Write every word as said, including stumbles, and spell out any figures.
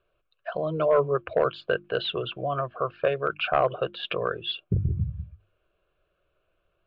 Eleanor reports that this was one of her favorite childhood stories.